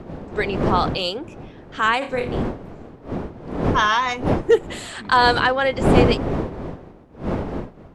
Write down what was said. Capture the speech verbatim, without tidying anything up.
Brittany Paul Incorporated. Hi, Brittany. Hi. um, I wanted to say that